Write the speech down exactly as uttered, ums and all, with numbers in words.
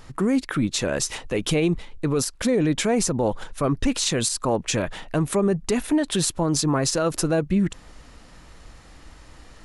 great creatures. They came, it was clearly traceable, from picture sculpture, and from a definite response in myself to their beauty.